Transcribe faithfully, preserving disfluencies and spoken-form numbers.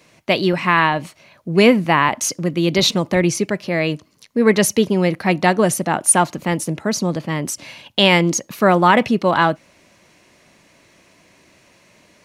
that you have with that, with the additional thirty super carry. We were just speaking with Craig Douglas about self-defense and personal defense. And for a lot of people out